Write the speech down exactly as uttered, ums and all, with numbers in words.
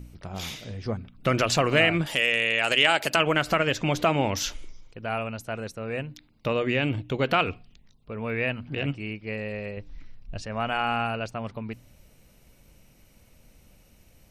Eh, Joan. Doncs el saludem. Eh, Adrià, ¿qué tal? Buenas tardes, ¿cómo estamos? ¿Qué tal? Buenas tardes, ¿todo bien? Todo bien. ¿Tú qué tal? Pues muy bien. Bien. Aquí que la semana la estamos convirtiendo